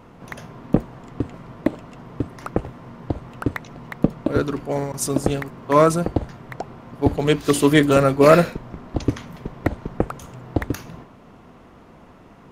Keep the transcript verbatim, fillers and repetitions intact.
Olha, dropou uma maçãzinha gostosa. Vou comer porque eu sou vegano agora.